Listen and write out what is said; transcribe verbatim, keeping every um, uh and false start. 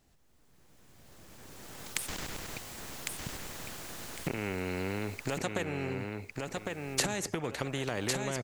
อืมแล้วถ้าเป็นแล้วถ้าเป็นใช่สปิลเบิร์กทำดีหลายเรื่องมาก